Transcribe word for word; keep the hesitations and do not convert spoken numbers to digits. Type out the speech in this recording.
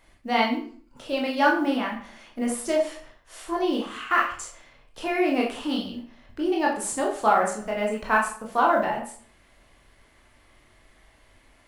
Then came a young man in a stiff, funny hat, carrying a cane, beating up the snowflowers with it as he passed the flower beds.